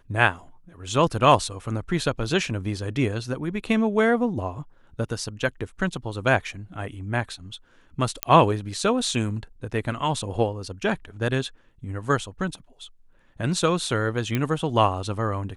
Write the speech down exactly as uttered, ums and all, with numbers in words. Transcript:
Now, it resulted also from the presupposition of these ideas that we became aware of a law that the subjective principles of action, that is maxims, must always be so assumed that they can also hold as objective, that is, universal principles, and so serve as universal laws of our own